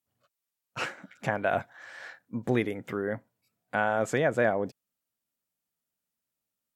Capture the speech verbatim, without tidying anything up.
kind of bleeding through. Uh, so yeah, Zaya, would